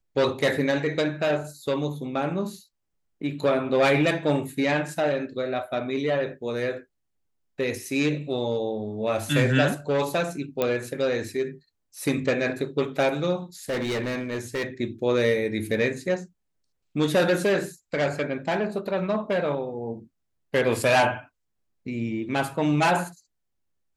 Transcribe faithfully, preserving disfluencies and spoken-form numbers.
porque al final de cuentas somos humanos y cuando hay la confianza dentro de la familia de poder decir o, o hacer las Ujú. cosas y podérselo decir sin tener que ocultarlo, se vienen ese tipo de diferencias. Muchas veces trascendentales, otras no, pero, pero se dan. Y más con más